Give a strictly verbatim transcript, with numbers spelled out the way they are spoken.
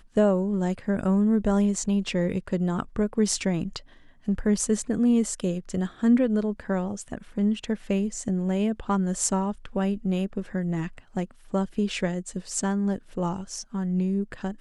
though, like her own rebellious nature, it could not brook restraint, and persistently escaped in a hundred little curls that fringed her face and lay upon the soft white nape of her neck like fluffy shreds of sunlit floss on new cut